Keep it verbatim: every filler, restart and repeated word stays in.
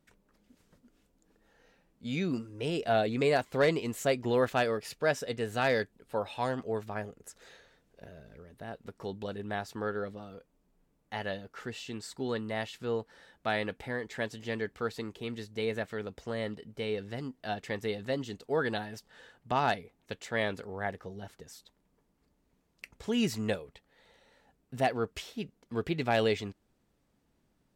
You may uh, you may not threaten, incite, glorify, or express a desire for harm or violence. Uh, I read that. The cold-blooded mass murder of a at a Christian school in Nashville by an apparent transgendered person came just days after the planned day of ven- uh, Trans Day of Vengeance organized by the trans radical leftist. Please note that repeat repeated violations